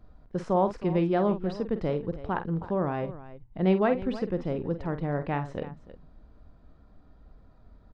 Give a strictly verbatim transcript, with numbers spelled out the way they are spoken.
The salts give a yellow precipitate with platinum chloride and a white precipitate with tartaric acid.